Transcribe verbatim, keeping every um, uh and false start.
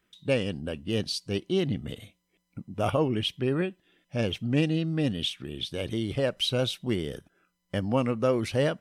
stand against the enemy. The Holy Spirit has many ministries that He helps us with, and one of those help